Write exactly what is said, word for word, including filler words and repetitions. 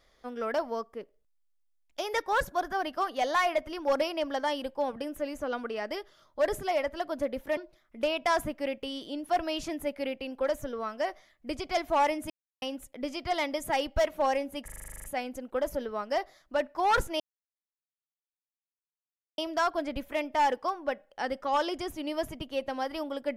உங்களோட ஒர்க்கு. இந்த கோர்ஸ் பொறுத்த வரைக்கும் எல்லா இடத்துலையும் ஒரே நேமில் தான் இருக்கும் அப்படின்னு சொல்லி சொல்ல முடியாது. ஒரு சில இடத்துல கொஞ்சம் டிஃப்ரெண்ட், டேட்டா செக்யூரிட்டி, இன்ஃபர்மேஷன் செக்யூரிட்டின்னு கூட சொல்லுவாங்க, digital forensic science, digital and cyber forensic சயின்ஸ்ன்னு கூட சொல்லுவாங்க. பட் கோர்ஸ் நேம் தான் கொஞ்சம் டிஃப்ரெண்ட்டாக இருக்கும். பட் அது காலேஜஸ் யூனிவர்சிட்டிக்கு ஏற்ற மாதிரி உங்களுக்கு